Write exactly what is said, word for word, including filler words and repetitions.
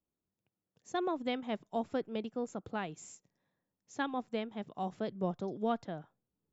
some of them have offered medical supplies some of them have offered bottled water